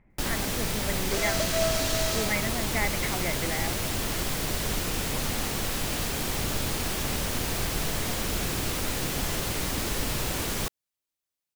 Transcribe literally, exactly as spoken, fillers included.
อันนี้คือคุณวันนี้หรือยังรู้ไหมนั่นมันกลายเป็นข่าวใหญ่ไปแล้ว